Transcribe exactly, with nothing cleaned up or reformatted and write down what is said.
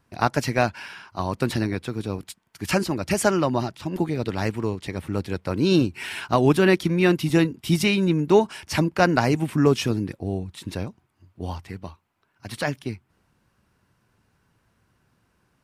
아까 제가 어떤 찬양이었죠? 그저 그 찬송가 태산을 넘어 섬곡에 가도 라이브로 제가 불러드렸더니 아, 오전에 김미연 디제이, 디제이님도 잠깐 라이브 불러주셨는데 오 진짜요? 와 대박. 아주 짧게